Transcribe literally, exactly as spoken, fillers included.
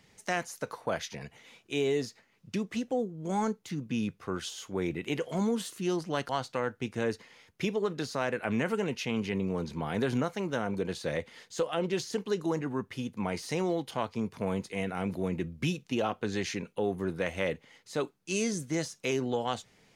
That's the question, is do people want to be persuaded? It almost feels like lost art because people have decided I'm never going to change anyone's mind. There's nothing that I'm going to say. So I'm just simply going to repeat my same old talking points and I'm going to beat the opposition over the head. So is this a lost